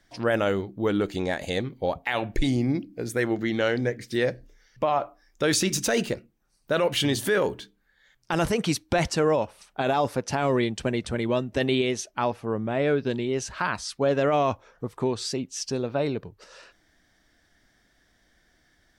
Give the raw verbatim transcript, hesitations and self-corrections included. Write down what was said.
Renault were looking at him, or Alpine, as they will be known next year. But those seats are taken. That option is filled. And I think he's better off at AlphaTauri in twenty twenty-one than he is Alfa Romeo, than he is Haas, where there are, of course, seats still available.